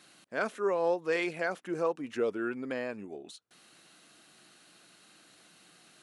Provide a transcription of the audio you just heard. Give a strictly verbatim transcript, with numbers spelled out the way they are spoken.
After all, they have to help each other in the manuals.